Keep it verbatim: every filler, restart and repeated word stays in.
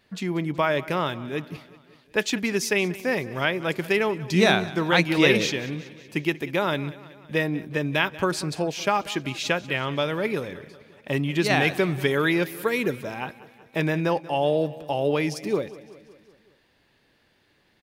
you when you buy a gun. That, that should be the same thing, right? Like if they don't do yeah, the regulation get to get the gun, then then that person's whole shop should be shut down by the regulators. And you just yeah. make them very afraid of that, and then they'll all always do it.